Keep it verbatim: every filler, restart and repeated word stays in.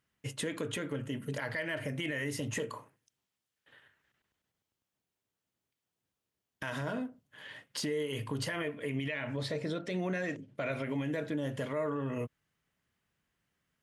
Es chueco, chueco el tipo. Acá en Argentina le dicen chueco. Ajá. Che, escuchame, eh, mirá, vos sabés que yo tengo una de- para recomendarte una de terror